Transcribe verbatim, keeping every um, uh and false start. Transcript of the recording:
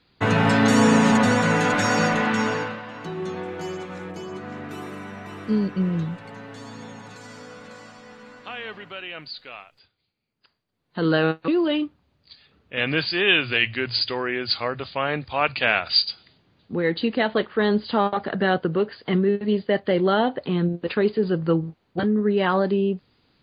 Mm-mm. Hi, everybody. I'm Scott. Hello, Julie. And this is A Good Story is Hard to Find podcast, where two Catholic friends talk about the books and movies that they love and the traces of the one reality